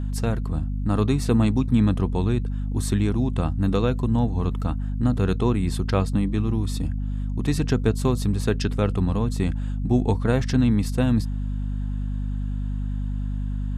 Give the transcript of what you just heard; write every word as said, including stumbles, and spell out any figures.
церкви народився майбутній митрополит у селі Рута, недалеко Новгородка, на території сучасної Білорусі. У тисяча п'ятсот сімдесят четвертому році був охрещений місцевим